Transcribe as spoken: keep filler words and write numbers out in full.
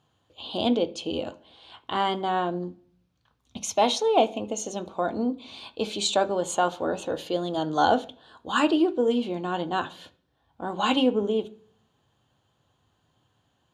handed to you. And um, especially, I think this is important if you struggle with self-worth or feeling unloved. Why do you believe you're not enough? Or why do you believe